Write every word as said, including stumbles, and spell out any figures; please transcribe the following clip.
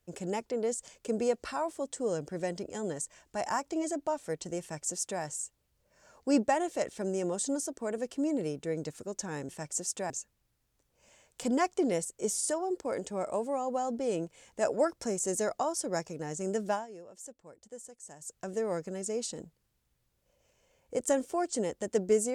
And connectedness can be a powerful tool in preventing illness by acting as a buffer to the effects of stress. We benefit from the emotional support of a community during difficult times, effects of stress. Connectedness is so important to our overall well-being that workplaces are also recognizing the value of support to the success of their organization. It's unfortunate that the busier